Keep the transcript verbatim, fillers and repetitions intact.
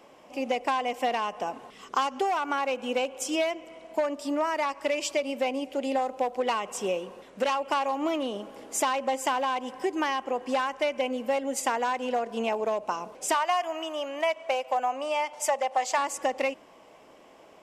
de cale ferată. A doua mare direcție, continuarea creșterii veniturilor populației. Vreau ca românii să aibă salarii cât mai apropiate de nivelul salariilor din Europa. Salariul minim net pe economie să depășească trei